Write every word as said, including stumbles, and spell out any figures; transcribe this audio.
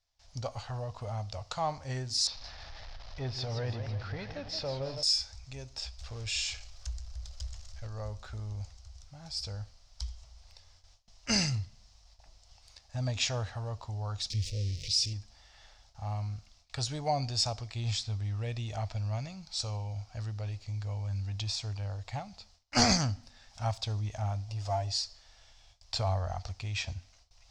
dot heroku app dot com is it's already been created. So let's git push Heroku master and make sure Heroku works before we proceed, because um, we want this application to be ready, up and running, so everybody can go and register their account after we add device to our application.